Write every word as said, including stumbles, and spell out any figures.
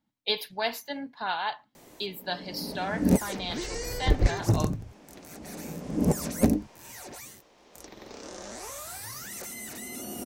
Its western part is the historic financial centre of